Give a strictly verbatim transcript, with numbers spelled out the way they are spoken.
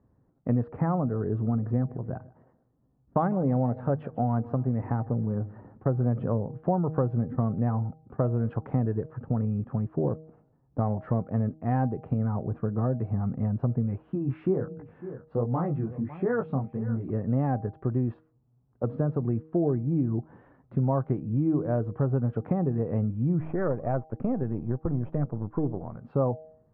And this calendar is one example of that. Finally, I want to touch on something that happened with presidential, former President Trump, now presidential candidate for twenty twenty-four, Donald Trump, and an ad that came out with regard to him and something that he shared. So mind you, if you share something, an ad that's produced ostensibly for you to market you as a presidential candidate, and you share it as the candidate, you're putting your stamp of approval on it. So